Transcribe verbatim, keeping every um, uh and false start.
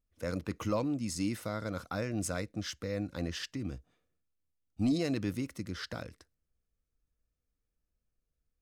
während beklommen die Seefahrer nach allen Seitenspänen eine Stimme, nie eine bewegte Gestalt.